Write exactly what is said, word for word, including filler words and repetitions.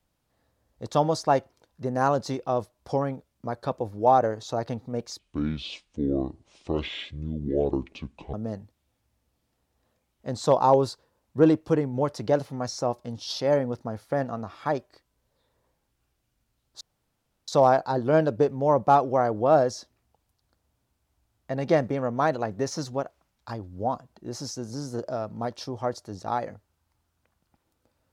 It's almost like the analogy of pouring my cup of water so I can make space for fresh new water to come in. And so I was really putting more together for myself and sharing with my friend on the hike. So I, I learned a bit more about where I was. And again, being reminded, like, this is what I want. This is, this is uh, my true heart's desire.